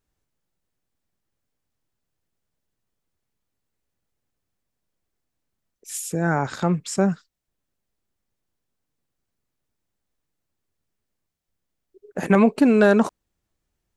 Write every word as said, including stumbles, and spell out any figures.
الساعة خمسة. احنا ممكن ناخد